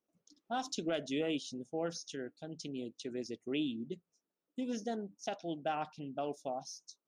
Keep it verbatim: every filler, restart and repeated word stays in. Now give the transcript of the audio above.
After graduation, Forster continued to visit Reid, who was then settled back in Belfast.